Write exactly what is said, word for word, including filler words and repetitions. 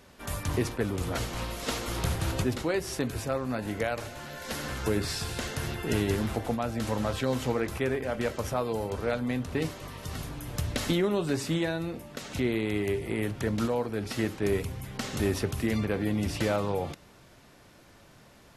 espeluznante. Después empezaron a llegar pues eh, un poco más de información sobre qué había pasado realmente, y unos decían que el temblor del siete de septiembre había iniciado